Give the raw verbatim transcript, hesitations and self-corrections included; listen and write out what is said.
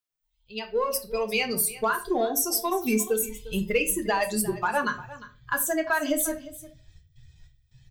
Em agosto, pelo menos quatro onças foram vistas em três cidades do Paraná. A Sanepar recebeu...